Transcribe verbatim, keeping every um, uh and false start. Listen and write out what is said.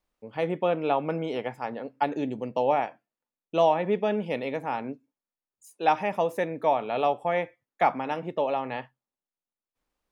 ให้พี่เปิ้ลแล้วมันมีเอกสารอย่างอันอื่นอยู่บนโต๊ะอะรอให้พี่เปิ้ลเห็นเอกสารแล้วให้เขาเซ็นก่อนแล้วเราค่อยกลับมานั่งที่โต๊ะเรานะ